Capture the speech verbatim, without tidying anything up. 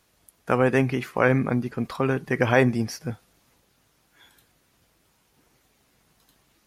Dabei denke ich vor allem an die Kontrolle der Geheimdienste.